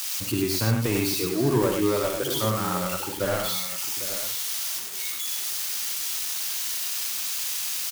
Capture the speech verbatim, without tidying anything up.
tranquilizante y seguro ayuda a la persona a recuperarse.